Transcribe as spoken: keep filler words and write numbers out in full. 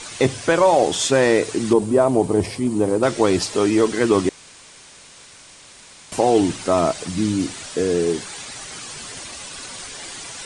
E però, se dobbiamo prescindere da questo, io credo che la folta di eh,